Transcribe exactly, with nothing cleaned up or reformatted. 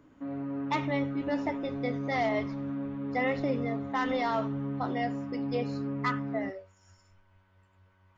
Ekman represented the third generation in a family of prominent Swedish actors.